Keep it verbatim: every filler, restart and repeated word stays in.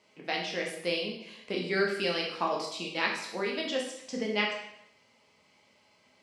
adventurous thing that you're feeling called to next, or even just to the next